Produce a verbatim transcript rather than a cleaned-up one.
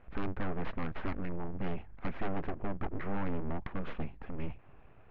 Don't go this night, certainly will be. I feel that it will but draw you more closely to me.